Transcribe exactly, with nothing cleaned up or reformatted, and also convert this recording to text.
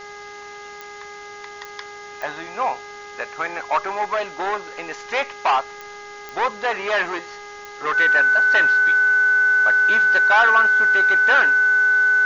As we know that when an automobile goes in a straight path, both the rear wheels rotate at the same speed. But if the car wants to take a turn,